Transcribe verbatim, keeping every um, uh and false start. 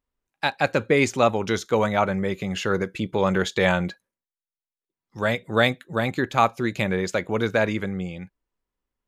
at, at the base level, just going out and making sure that people understand, rank, rank, rank your top three candidates. Like, what does that even mean?